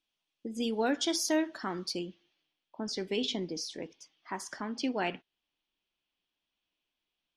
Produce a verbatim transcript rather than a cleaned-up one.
The Worcester County Conservation District has county-wide